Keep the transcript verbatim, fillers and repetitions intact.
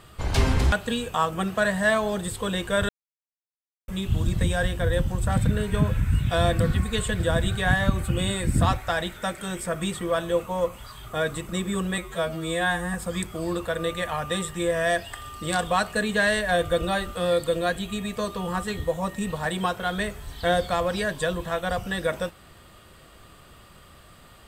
यात्री आगमन पर है और जिसको लेकर अपनी पूरी तैयारी कर रहे हैं। प्रशासन ने जो नोटिफिकेशन जारी किया है उसमें सात तारीख तक सभी शिवालयों को जितनी भी उनमें कमियां हैं सभी पूर्ण करने के आदेश दिए हैं। यहाँ बात करी जाए गंगा गंगा जी की भी तो, तो वहाँ से बहुत ही भारी मात्रा में कांवरिया जल उठाकर अपने गंतव्य